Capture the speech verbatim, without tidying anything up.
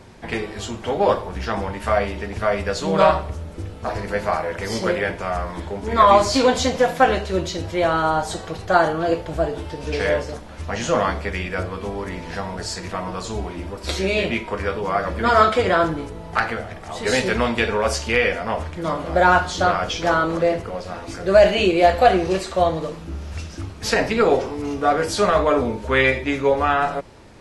Che sul tuo corpo, diciamo, li fai, te li fai da sola? No. Ah, te li fai fare, perché comunque sì. diventa complicato. No, ti concentri a farlo e ti concentri a sopportare, non è che puoi fare tutte e due le certo. cose. Ma ci sono anche dei tatuatori, diciamo, che se li fanno da soli, forse sì. dei piccoli tatuaggi. No, no, anche grandi. Anche, ovviamente sì, sì. non dietro la schiena, no? No, braccia, braccia, gambe. Cosa, dove arrivi? Eh, qua arrivi pure scomodo. Senti, io da persona qualunque dico, ma